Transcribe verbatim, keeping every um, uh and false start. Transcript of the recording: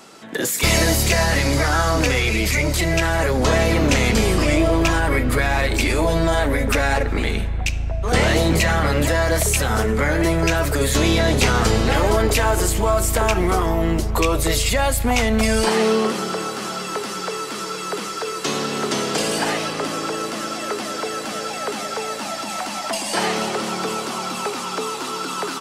The skin is getting brown, baby. Drink your night away, and maybe we will not regret it. You will not regret me. Laying down under the sun, burning love cause we are young. No one tells us what's done wrong, cause it's just me and you.